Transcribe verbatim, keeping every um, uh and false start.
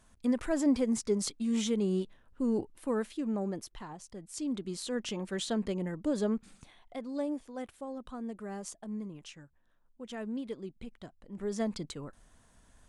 In the present instance, Eugenie, who for a few moments past had seemed to be searching for something in her bosom, at length let fall upon the grass a miniature, which I immediately picked up and presented to her.